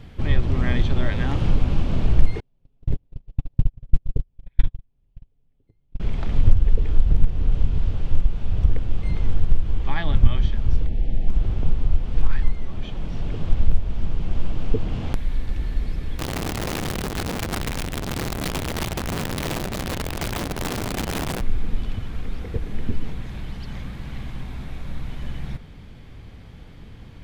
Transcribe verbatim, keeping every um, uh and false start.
Fans moving around each other right now. Violent motions. Violent motions.